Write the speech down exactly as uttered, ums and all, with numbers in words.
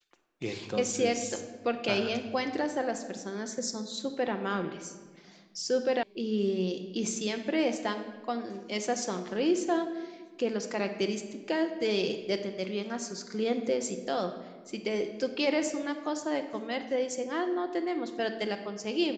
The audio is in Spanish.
Y Es cierto, entonces, porque ahí ajá, encuentras a las personas que son súper amables, súper y, y siempre están con esa sonrisa que los características de, de atender bien a sus clientes y todo. Si te, tú quieres una cosa de comer, te dicen, ah, no tenemos, pero te la conseguimos.